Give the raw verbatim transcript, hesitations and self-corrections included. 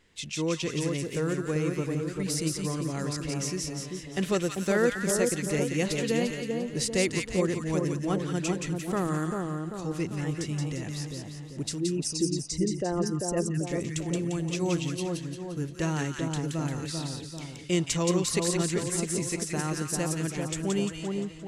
Georgia is in a third wave of increasing coronavirus cases, and for the third consecutive day yesterday, the state reported more than one hundred confirmed COVID nineteen deaths, which leads to the ten thousand seven hundred twenty-one Georgians who have died due to the virus. In total, six hundred sixty-six thousand seven hundred twenty